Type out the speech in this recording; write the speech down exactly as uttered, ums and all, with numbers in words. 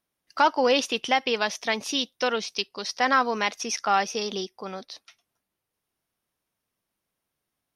Kagu-Eestit läbivas transiittorustikus tänavu märtsis gaasi ei liikunud.